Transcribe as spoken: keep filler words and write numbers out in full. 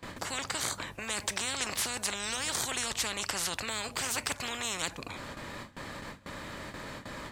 כל כך מאתגר למצוא את זה, לא יכול להיות שאני כזאת. מה, הוא כזה קטנוני. את...